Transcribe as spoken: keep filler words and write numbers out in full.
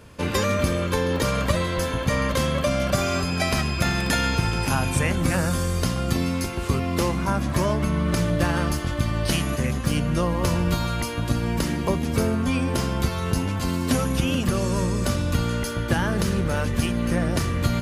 風がふと運んだ汽笛の音に時の谷間来て